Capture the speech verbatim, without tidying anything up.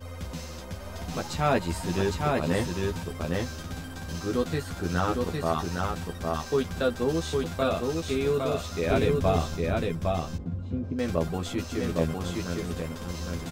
まあ、チャージするとかね、するとかね、グロテスクなとか、こういった動詞とか形容動詞であれば、新規メンバー募集中みたいな感じなんです。